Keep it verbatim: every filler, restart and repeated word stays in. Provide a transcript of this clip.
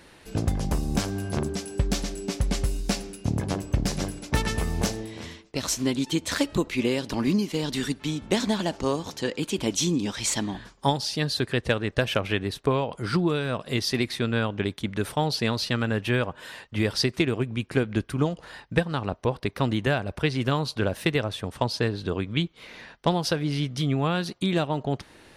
Personnalité très populaire dans l'univers du rugby, Bernard Laporte était à Digne récemment. Ancien secrétaire d'État chargé des sports, joueur et sélectionneur de l'équipe de France et ancien manager du R C T, le rugby club de Toulon, Bernard Laporte est candidat à la présidence de la Fédération française de rugby. Pendant sa visite dignoise, il a rencontré